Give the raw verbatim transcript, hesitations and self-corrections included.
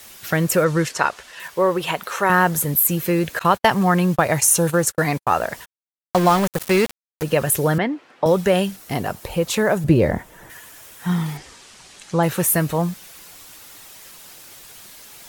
friend to a rooftop where we had crabs and seafood caught that morning by our server's grandfather. Along with the food, they gave us lemon, Old Bay, and a pitcher of beer. Life was simple.